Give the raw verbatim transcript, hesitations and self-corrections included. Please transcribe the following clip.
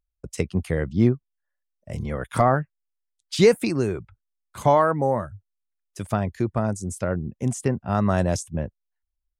taking care of you and your car. Jiffy Lube, car more. To find coupons and start an instant online estimate,